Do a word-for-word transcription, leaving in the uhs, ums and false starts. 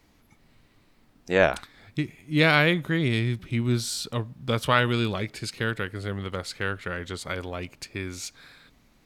Yeah. Yeah, I agree. He, he was. A, that's why I really liked his character. I consider him the best character. I just I liked his